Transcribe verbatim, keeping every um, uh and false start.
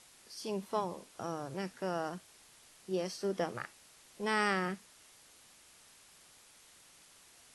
信奉呃那个耶稣的嘛。那